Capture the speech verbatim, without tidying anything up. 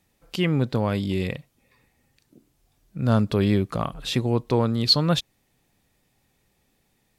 勤務とはいえ、なんというか仕事にそんな